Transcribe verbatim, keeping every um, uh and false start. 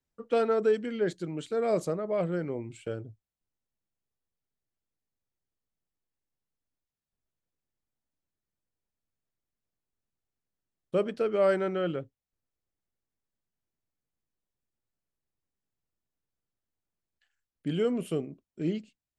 Dört tane adayı birleştirmişler. Al sana Bahreyn olmuş yani. Tabii tabii aynen öyle. Biliyor musun? İlk